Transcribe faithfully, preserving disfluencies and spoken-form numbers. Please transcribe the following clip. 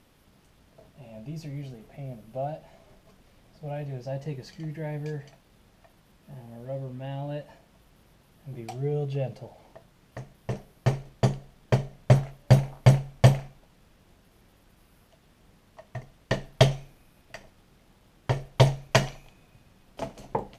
And these are usually a pain in the butt. So what I do is I take a screwdriver and a rubber mallet and be real gentle.